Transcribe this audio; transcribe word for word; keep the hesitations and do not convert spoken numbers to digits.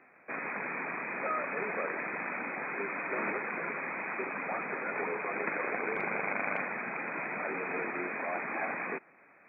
anybody is still listening, just watch the network on the television. I really do broadcast